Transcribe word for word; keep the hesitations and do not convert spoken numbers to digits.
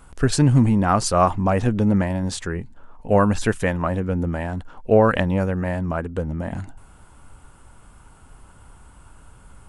The person whom he now saw might have been the man in the street, or Mister Finn might have been the man, or any other man might have been the man.